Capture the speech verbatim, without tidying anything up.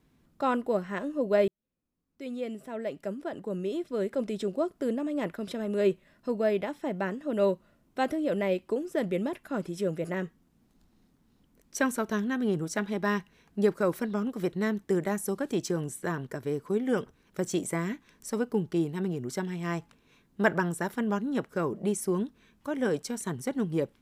con của hãng Huawei. Tuy nhiên, sau lệnh cấm vận của Mỹ với công ty Trung Quốc từ năm hai nghìn không trăm hai mươi, Huawei đã phải bán Honor và thương hiệu này cũng dần biến mất khỏi thị trường Việt Nam. Trong sáu tháng năm hai nghìn không trăm hai mươi ba, nhập khẩu phân bón của Việt Nam từ đa số các thị trường giảm cả về khối lượng và trị giá so với cùng kỳ năm hai nghìn không trăm hai mươi hai. Mặt bằng giá phân bón nhập khẩu đi xuống có lợi cho sản xuất nông nghiệp.